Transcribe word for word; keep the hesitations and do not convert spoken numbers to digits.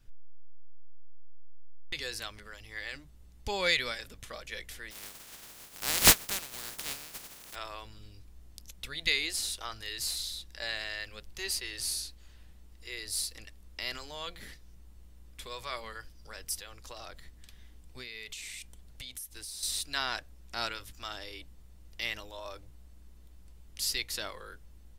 Hey guys, Zombie Run here, and boy do I have the project for you. I have been working, um, three days on this, and what this is, is an analog twelve hour redstone clock, which beats the snot out of my analog six hour